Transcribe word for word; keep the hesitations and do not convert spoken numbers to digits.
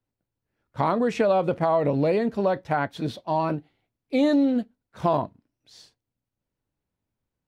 Congress shall have the power to lay and collect taxes on incomes.